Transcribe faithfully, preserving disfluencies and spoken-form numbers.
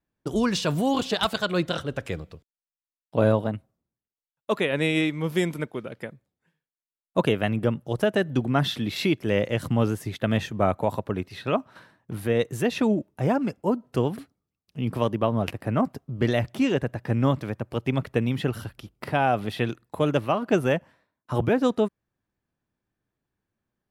נעול שבור שאף אחד לא יטרח לתקן אותו. רואה אורן. אוקיי, אני מבין את הנקודה, כן. אוקיי, ואני גם רוצה לתת דוגמה שלישית לאיך מוזס השתמש בכוח הפוליטי שלו, וזה שהוא היה מאוד טוב, אם כבר דיברנו על תקנות, בלהכיר את התקנות ואת הפרטים הקטנים של חקיקה ושל כל דבר כזה, הרבה יותר טוב